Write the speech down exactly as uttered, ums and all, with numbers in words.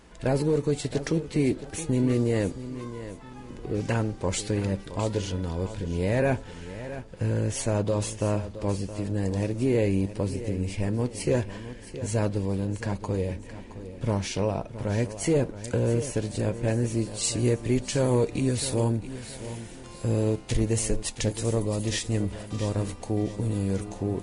Razgovor koji ćete čuti snimljen je dan pošto je održana ova premijera sa dosta pozitivne energije i pozitivnih emocija. Zadovoljan kako je prošla projekcija. Srđa Penezić je pričao i o svom trideset četvorogodišnjem boravku u Njujorku